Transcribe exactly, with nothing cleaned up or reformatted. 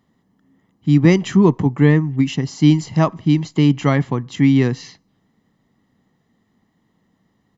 He went through a programme which has since helped him stay dry for three years